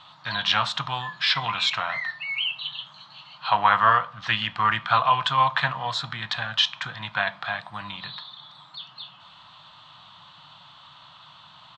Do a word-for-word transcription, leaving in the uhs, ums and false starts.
an adjustable shoulder strap. However, the BirdiePal Outdoor can also be attached to any backpack when needed.